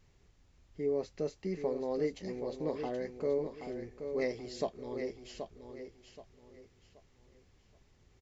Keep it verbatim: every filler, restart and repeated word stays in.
He was thirsty for knowledge and was not hierarchical in where he sought knowledge.